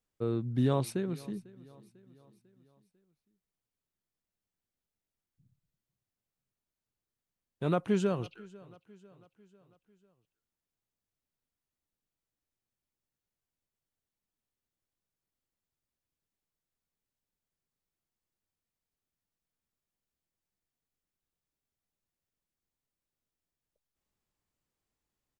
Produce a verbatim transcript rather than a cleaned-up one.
Euh, Beyoncé aussi? Il y en a plusieurs, je dirais.